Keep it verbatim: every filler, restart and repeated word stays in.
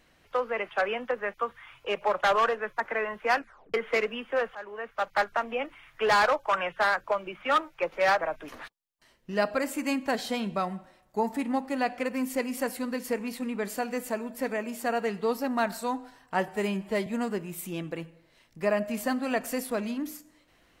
estos derechohabientes, de estos eh, portadores de esta credencial, el servicio de salud estatal también, claro, con esa condición que sea gratuita. La presidenta Sheinbaum confirmó que la credencialización del Servicio Universal de Salud se realizará del dos de marzo al treinta y uno de diciembre, garantizando el acceso al I M S S